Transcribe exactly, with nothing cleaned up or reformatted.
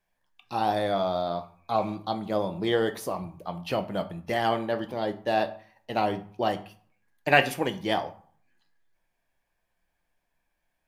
I uh I'm I'm yelling lyrics, I'm I'm jumping up and down and everything like that. And I like and I just want to yell.